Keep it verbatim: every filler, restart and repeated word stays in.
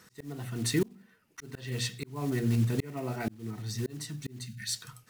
El sistema defensiu protegeix igualment l'interior elegant d'una residència principesca.